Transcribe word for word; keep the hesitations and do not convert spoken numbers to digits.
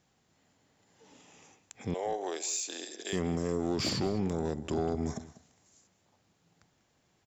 новые серии моего шумного дома